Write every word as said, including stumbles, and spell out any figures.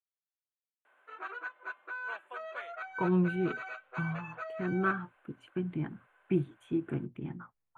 工具啊、哦，天哪，笔记本电脑，笔记本电脑。